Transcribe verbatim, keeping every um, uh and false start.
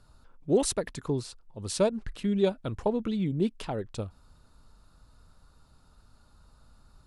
wore spectacles of a certain peculiar and probably unique character.